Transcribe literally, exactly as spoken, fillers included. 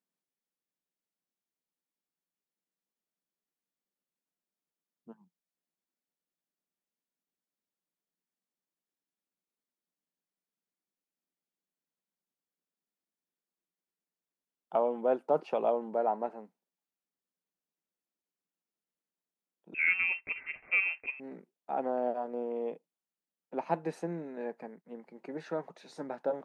إمم. أول موبايل touch والّا أول موبايل عامةً؟ إمم، أنا يعني لحد سِن كان يمكن كبير شوية ما كنتش أصلًا باهتم